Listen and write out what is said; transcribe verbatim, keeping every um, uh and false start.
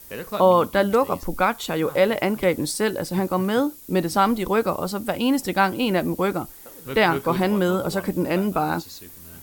Og der lukker Pogačar jo alle angrebene selv. Altså han går med med det samme, de rykker, og så hver eneste gang en af dem rykker, der går han med, og så kan den anden bare